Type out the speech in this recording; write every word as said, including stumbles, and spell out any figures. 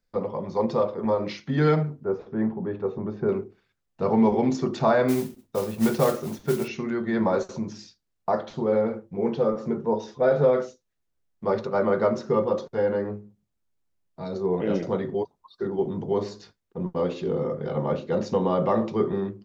dann noch am Sonntag immer ein Spiel. Deswegen probiere ich das so ein bisschen darum herum zu timen, dass ich mittags ins Fitnessstudio gehe, meistens aktuell montags, mittwochs, freitags. Mache ich dreimal Ganzkörpertraining. Also ja. erstmal die großen Muskelgruppen Brust, dann mache ich, äh, ja, dann mache ich ganz normal Bankdrücken,